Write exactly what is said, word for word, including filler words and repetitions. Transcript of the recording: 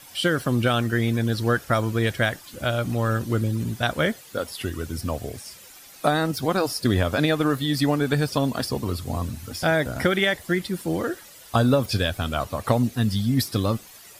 sure from John Green and his work probably attract uh, more women that way. That's true with his novels. And what else do we have? Any other reviews you wanted to hit on? I saw there was one. Uh, Kodiak three two four? I love today I found out dot com and used to love